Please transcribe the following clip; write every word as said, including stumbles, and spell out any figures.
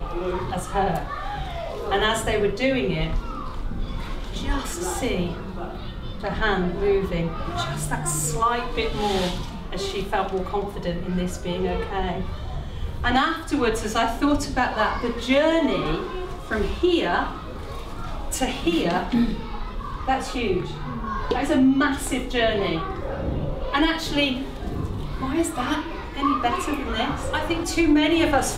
as her. And as they were doing it, just see the hand moving just that slight bit more as she felt more confident in this being okay. And afterwards, as I thought about that, the journey from here to here, that's huge. That is a massive journey. And actually, why is that any better than this? I think too many of us